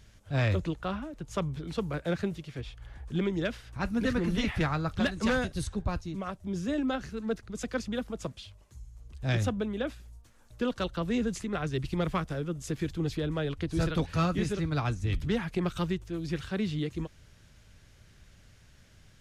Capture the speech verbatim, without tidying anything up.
تلقاها تتصب نصب. انا خدمتي كيفاش لما ملف عاد مادام كذبتي على الاقل انت عطيت سكوب عطيت مازال ما ما تسكرش ملف ما تصبش تصب الملف تلقى القضيه ضد سليم العزابي كما رفعتها ضد سفير تونس في المانيا لقيته يسرق قاضي سليم العزابي طبيعه كما قضيه وزير الخارجيه كما